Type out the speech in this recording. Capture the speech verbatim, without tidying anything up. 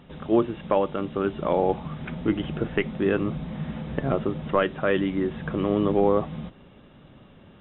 Großes baut, dann soll es auch wirklich perfekt werden. Ja, also zweiteiliges Kanonenrohr.